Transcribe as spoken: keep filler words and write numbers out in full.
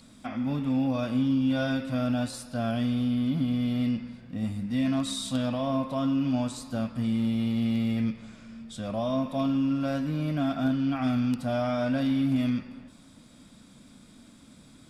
نعبد وإياك نستعين اهدنا الصراط المستقيم صراط الذين أنعمت عليهم